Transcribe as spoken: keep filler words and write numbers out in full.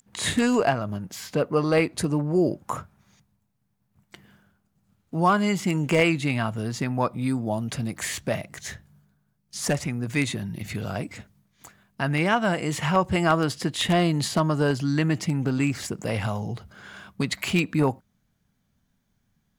two elements that relate to the walk. One is engaging others in what you want and expect, setting the vision, if you like. And the other is helping others to change some of those limiting beliefs that they hold, which keep your